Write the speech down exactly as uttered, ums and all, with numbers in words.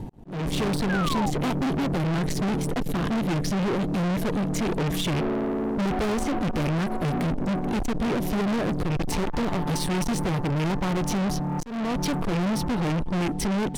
Offshore Solutions er en af Danmarks mest erfarne virksomheder inden for I T Offshore. Med base i Danmark og Egypten etablerer firmaet kompetente og ressourcestærke medarbejderteams, som matcher kundens behov mænd til mænd